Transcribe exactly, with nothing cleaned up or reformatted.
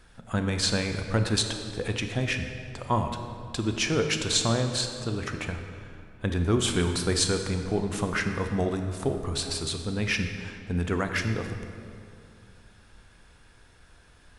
I may say apprenticed to education, to art, to the church, to science, to literature. And in those fields they serve the important function of moulding the thought processes of the nation in the direction of the